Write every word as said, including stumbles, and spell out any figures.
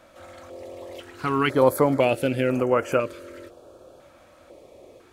have a regular foam bath in here in the workshop.